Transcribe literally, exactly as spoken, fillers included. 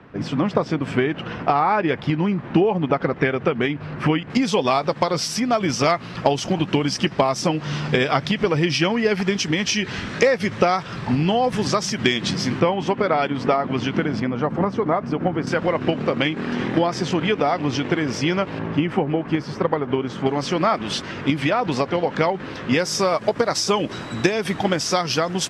Isso não está sendo feito. A área aqui no entorno da cratera também foi isolada para sinalizar aos condutores que passam é, aqui pela região e, evidentemente, evitar novos acidentes. Então, os operários da Águas de Teresina já foram acionados. Eu conversei agora há pouco também com a assessoria da Águas de Teresina, que informou que esses trabalhadores foram acionados, enviados até o local, e essa operação deve começar já nos